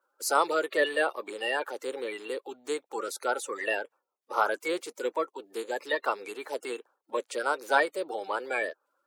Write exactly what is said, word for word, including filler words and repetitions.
वर्सांभर केल्ल्या अभिनया खातीर मेळिल्ले उद्देग पुरस्कार सोडल्यार भारतीय चित्रपट उद्देगांतल्या कामगिरी खातीर बच्चनाक जायते भोवमान मेळ्ळ्यात.